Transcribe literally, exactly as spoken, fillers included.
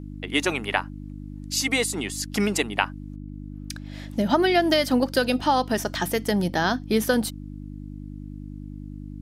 예정입니다. 씨비에스 뉴스 김민재입니다. 네, 화물연대 전국적인 파업 벌써 닷새째입니다. 일선 주...